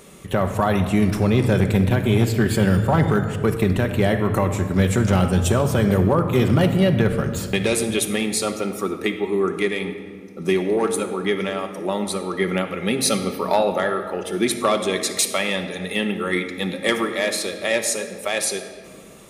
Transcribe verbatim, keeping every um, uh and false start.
Friday, June twentieth at the Kentucky History Center in Frankfort with Kentucky Agriculture Commissioner Jonathan Schell saying their work is making a difference. It doesn't just mean something for the people who are getting the awards that we're giving out, the loans that we're giving out, but it means something for all of agriculture. These projects expand and integrate into every asset, asset and facet